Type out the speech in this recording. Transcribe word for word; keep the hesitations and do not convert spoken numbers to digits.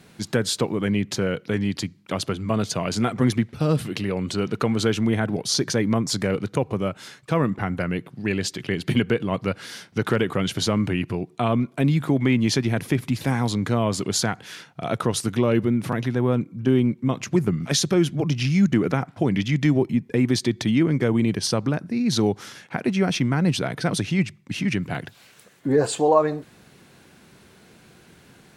It's dead stock that they need to, they need to, I suppose, monetize. And that brings me perfectly on to the conversation we had, what, six, eight months ago at the top of the current pandemic. Realistically, it's been a bit like the, the credit crunch for some people. Um, and you called me and you said you had fifty thousand cars that were sat uh, across the globe, and frankly, they weren't doing much with them. I suppose, what did you do at that point? Did you do what you, Avis did to you and go, we need to sublet these? Or how did you actually manage that? Because that was a huge, huge impact. Yes, well, I mean,